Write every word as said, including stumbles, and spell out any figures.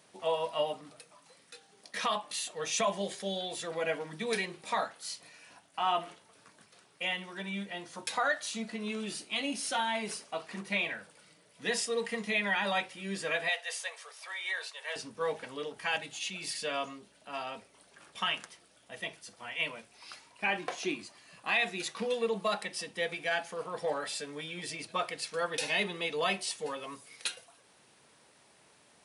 uh, um, cups or shovelfuls or whatever. We do it in parts. Um, and we're going to use, and for parts, you can use any size of container. This little container, I like to use it. I've had this thing for three years and it hasn't broken. A little cottage cheese um, uh, pint. I think it's a pint. Anyway, cottage cheese. I have these cool little buckets that Debbie got for her horse, and we use these buckets for everything. I even made lights for them.